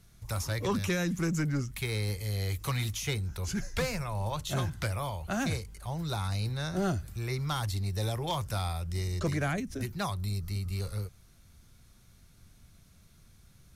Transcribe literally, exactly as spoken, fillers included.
sai che, ok, il prezzo è giusto, che eh, con il cento, sì. Però c'è un eh. però eh. che online eh. le immagini della ruota di, copyright di, di, no di, di, di uh,